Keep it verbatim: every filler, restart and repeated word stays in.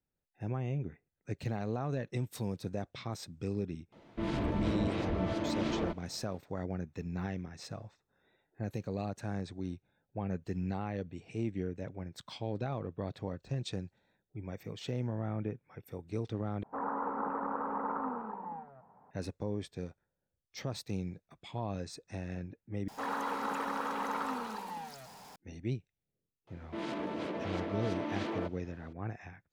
Am I angry? Like, can I allow that influence or that possibility for me having a perception of myself where I want to deny myself? And I think a lot of times we want to deny a behavior that when it's called out or brought to our attention, we might feel shame around it, might feel guilt around it, as opposed to trusting a pause and maybe, maybe, you know, am I really acting the way that I want to act?